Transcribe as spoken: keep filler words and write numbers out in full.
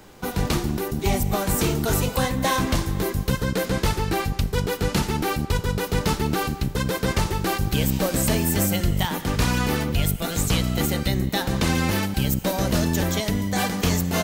diez por cinco, cincuenta. diez por seis, sesenta. diez por siete, setenta. diez por ocho, ochenta. diez por